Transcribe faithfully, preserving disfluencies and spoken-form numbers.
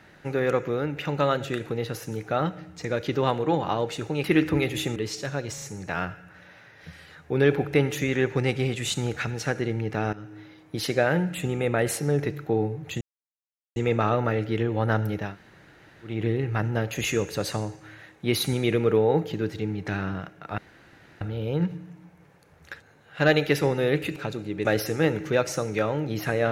성도 여러분, 평강한 주일 보내셨습니까? 제가 기도함으로 아홉 시 홍익기를 통해 주심을 시작하겠습니다. 오늘 복된 주일을 보내게 해주시니 감사드립니다. 이 시간 주님의 말씀을 듣고 주님의 마음 알기를 원합니다. 우리를 만나 주시옵소서. 예수님 이름으로 기도드립니다. 아멘. 하나님께서 오늘 큐 가족 예배 말씀은 구약성경 이사야